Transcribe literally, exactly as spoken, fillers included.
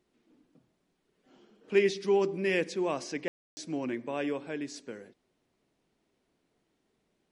Please draw near to us again this morning by your Holy Spirit.